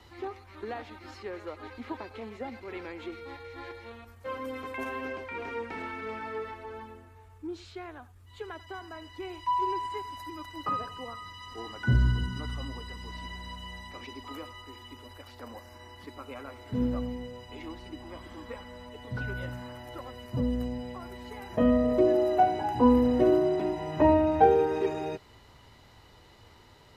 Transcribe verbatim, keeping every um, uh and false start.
La judicieuse, il faut pas quinze ans pour les manger. Michel, tu m'as tant manqué. Je ne sais ce qui me pousse vers toi. Oh, ma douce, notre amour est impossible. Car j'ai découvert que je suis ton frère c'est à moi, séparé à l'âge de tout ça. Et j'ai aussi découvert que ton père est aussi le mien. Te rends-tu compte? Oh, Michel!